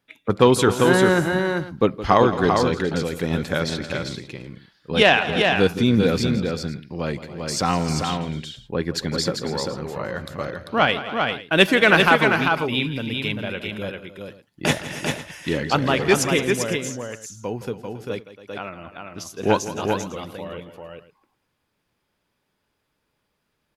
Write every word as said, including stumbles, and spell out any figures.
But those are those uh-huh. are but Power Grid's like a like fantastic, fantastic game. game. Like, yeah, like, yeah. The theme the doesn't theme doesn't like, like sound sound like it's going like to set the world on fire. fire. Right, right. And if you're going to have, have a theme, then the game better be good. Be good. Yeah, yeah, yeah. Exactly. Unlike this Unlike game, this where game where it's both of both like, like, like I don't know, I don't know. It has nothing going for it.